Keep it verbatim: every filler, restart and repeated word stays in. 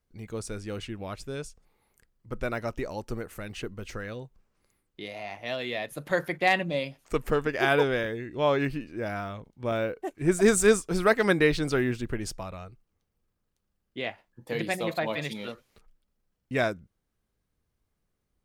Nico says, yo, she'd watch this. But then I got the ultimate friendship betrayal. Yeah, hell yeah. It's the perfect anime. It's the perfect anime. Well, you, yeah. But his, his, his, his recommendations are usually pretty spot on. Yeah. Depending if I finish the... Yeah.